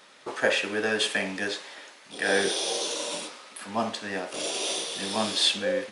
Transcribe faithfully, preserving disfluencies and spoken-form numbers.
pressure with those fingers and go from one to the other in one smooth